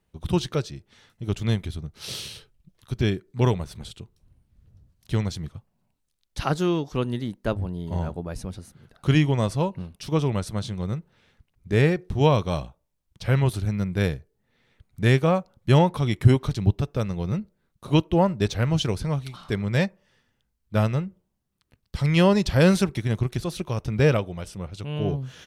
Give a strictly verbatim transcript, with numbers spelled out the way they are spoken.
그 토지까지. 그러니까 주나님께서는 그때 뭐라고 말씀하셨죠? 기억나십니까? 자주 그런 일이 있다 보니라고 어. 말씀하셨습니다. 그리고 나서 음. 추가적으로 말씀하신 거는 내 부하가 잘못을 했는데 내가 명확하게 교육하지 못했다는 거는 그것 또한 내 잘못이라고 생각했기 때문에 나는 당연히 자연스럽게 그냥 그렇게 썼을 것 같은데 라고 말씀을 하셨고 음.